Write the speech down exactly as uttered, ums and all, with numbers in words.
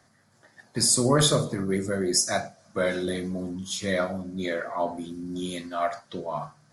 The source of the river is at Berles-Monchel near Aubigné-Artois.